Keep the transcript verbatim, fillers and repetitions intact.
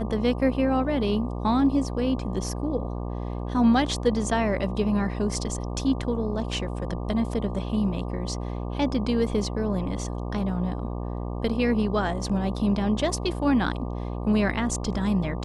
the vicar here already, on his way to the school. How much the desire of giving our hostess a teetotal lecture for the benefit of the haymakers had to do with his earliness, I don't know. But here he was when I came down just before nine, and we are asked to dine there